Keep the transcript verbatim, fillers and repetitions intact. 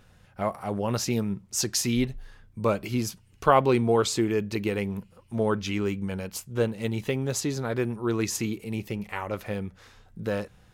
I, I want to see him succeed, but he's probably more suited to getting more G League minutes than anything this season. I didn't really see anything out of him that